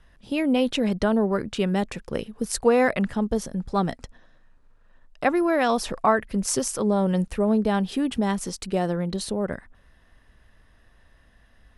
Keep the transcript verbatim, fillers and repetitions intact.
Here nature had done her work geometrically, with square and compass and plummet. Everywhere else her art consists alone in throwing down huge masses together in disorder.